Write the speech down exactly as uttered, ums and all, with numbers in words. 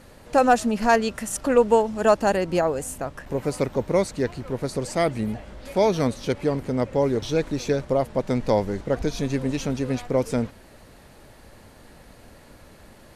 Tomasz Michalik z klubu Rotary Białystok. Profesor Koprowski, jak i profesor Sabin, tworząc szczepionkę na polio, zrzekli się praw patentowych. Praktycznie dziewięćdziesiąt dziewięć procent